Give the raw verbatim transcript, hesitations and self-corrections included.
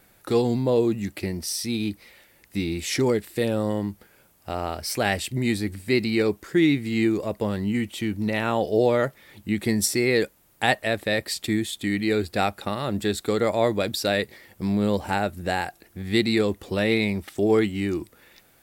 go mode, you can see the short film uh, slash music video preview up on YouTube now, or you can see it at f x two studios dot com. Just go to our website and we'll have that video playing for you.